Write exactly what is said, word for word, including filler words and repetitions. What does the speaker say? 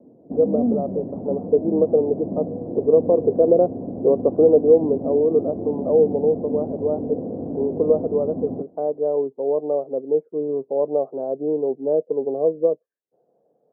جمع بالعافية. احنا محتاجين مثلا نجيب حد فوتوغرافر بكاميرا يوثق لنا اليوم من اوله لاخره، من اول ما نوصل واحد واحد، وكل واحد وهو داخل في الحاجة، ويصورنا واحنا بنشوي، ويصورنا واحنا قاعدين وبناكل وبنهزر.